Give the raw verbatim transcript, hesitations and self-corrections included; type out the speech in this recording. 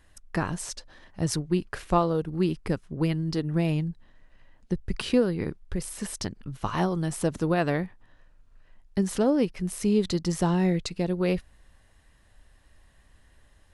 gust, as week followed week of wind and rain, the peculiar, persistent vileness of the weather, and slowly conceived a desire to get away